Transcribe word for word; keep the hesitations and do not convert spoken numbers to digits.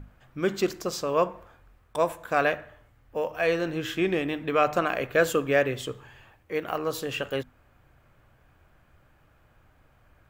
ma jirto sabab qof kale oo aydan heshiinaynin dhibaatana ay ka soo gaarayso in aad la sii shaqeyso